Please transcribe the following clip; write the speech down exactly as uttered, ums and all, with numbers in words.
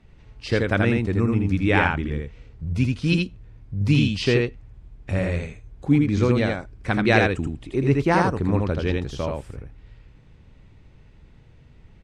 certamente non invidiabile di chi dice eh, qui bisogna cambiare tutti, ed è chiaro che molta gente soffre.